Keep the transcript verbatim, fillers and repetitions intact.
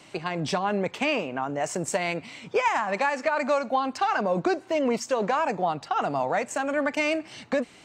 behind John McCain on this and saying, yeah, the guy's got to go to Guantanamo. Good thing we've still got a Guantanamo, right, Senator McCain? Good.